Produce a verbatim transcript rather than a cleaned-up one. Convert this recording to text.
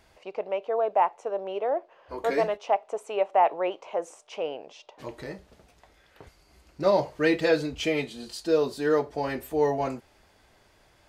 If you could make your way back to the meter, okay. We're going to check to see if that rate has changed. Okay. No, rate hasn't changed. It's still zero point four one.